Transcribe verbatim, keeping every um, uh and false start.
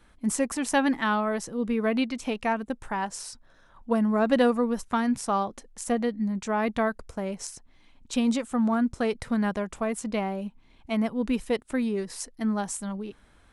In six or seven hours, it will be ready to take out of the press, when rub it over with fine salt, set it in a dry, dark place, change it from one plate to another twice a day, and it will be fit for use in less than a week.